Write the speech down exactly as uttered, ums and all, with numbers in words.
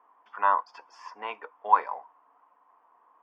It's pronounced Snig Oil.